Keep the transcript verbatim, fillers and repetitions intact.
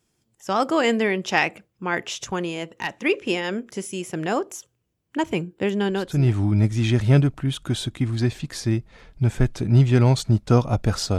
So I'll go in there and check March twentieth at three p.m. to see some notes. Nothing. There's no notes. Tenez-vous, n'exigez rien de plus que ce qui vous est fixé. Ne faites ni violence ni tort à personne.